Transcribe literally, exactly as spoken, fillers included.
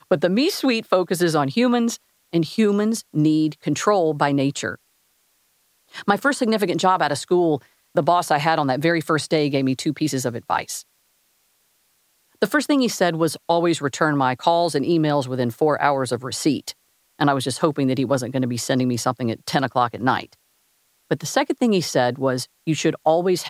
But the Me Suite focuses on humans, and humans need control by nature. My first significant job out of school, the boss I had on that very first day gave me two pieces of advice. The first thing he said was always return my calls and emails within four hours of receipt, and I was just hoping that he wasn't going to be sending me something at ten o'clock at night. But the second thing he said was you should always